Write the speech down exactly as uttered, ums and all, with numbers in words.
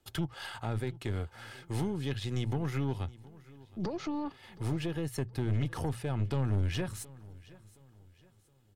tout avec euh, vous, Virginie. Bonjour. Bonjour. Vous gérez cette micro-ferme dans le Gers.